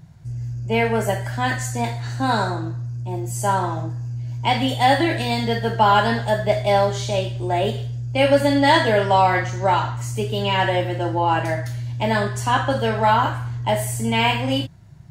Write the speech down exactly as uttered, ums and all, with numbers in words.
There was a constant hum and song. At the other end of the bottom of the L-shaped lake, there was another large rock sticking out over the water, and on top of the rock, a snaggly